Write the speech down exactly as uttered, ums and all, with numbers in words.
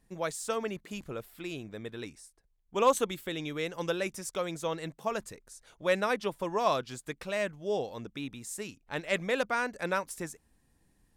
why so many people are fleeing the Middle East. We'll also be filling you in on the latest goings-on in politics, where Nigel Farage has declared war on the B B C, and Ed Miliband announced his